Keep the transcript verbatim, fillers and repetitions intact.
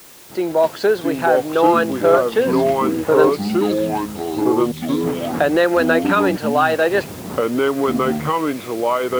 boxes we have nine perches for them, and then when they come into lay, they just and then when they come into lay, they